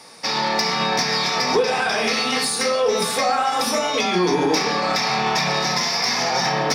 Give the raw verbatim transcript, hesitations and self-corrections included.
Well, I ain't so far from you.